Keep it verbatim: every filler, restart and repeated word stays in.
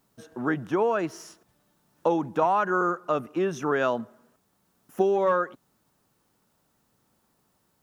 "Rejoice, O daughter of Israel, for